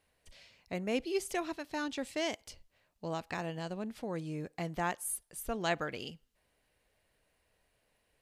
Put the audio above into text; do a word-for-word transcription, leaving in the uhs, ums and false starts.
And maybe you still haven't found your fit. Well, I've got another one for you, and that's celebrity.